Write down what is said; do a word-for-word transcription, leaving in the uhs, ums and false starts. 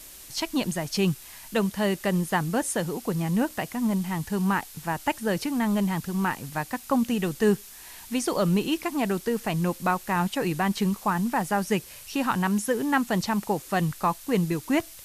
trách nhiệm giải trình, đồng thời cần giảm bớt sở hữu của nhà nước tại các ngân hàng thương mại và tách rời chức năng ngân hàng thương mại và các công ty đầu tư. Ví dụ ở Mỹ, các nhà đầu tư phải nộp báo cáo cho Ủy ban Chứng khoán và Giao dịch khi họ nắm giữ năm phần trăm cổ phần có quyền biểu quyết.